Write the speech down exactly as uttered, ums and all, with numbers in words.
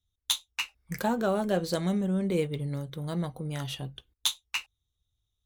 nkaaga wagabizamu emirundi ebiri nootunga makumi ashatu.